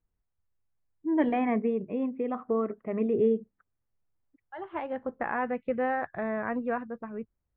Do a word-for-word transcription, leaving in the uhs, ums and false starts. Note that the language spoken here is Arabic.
الحمد لله يا نادين، ايه انتي؟ ايه الاخبار؟ بتعملي ايه؟ ولا حاجة، كنت قاعدة كده. آه عندي واحدة صاحبتي